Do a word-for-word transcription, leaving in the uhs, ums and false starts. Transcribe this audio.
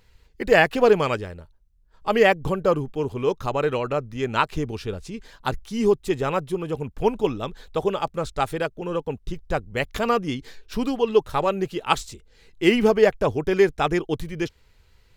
এটা একেবারে মানা যায় না! আমি এক ঘন্টার উপর হল খাবারের অর্ডার দিয়ে না খেয়ে বসে আছি, আর কী হচ্ছে জানার জন্য যখন ফোন করলাম তখন আপনার স্টাফেরা কোনোরকম ঠিকঠাক ব্যাখ্যা না দিয়েই শুধু বলল খাবার নাকি আসছে। এইভাবে একটা হোটেলের তাদের অতিথিদের